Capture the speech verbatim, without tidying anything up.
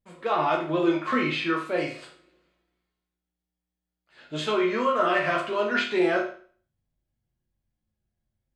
God will increase your faith. And so you and I have to understand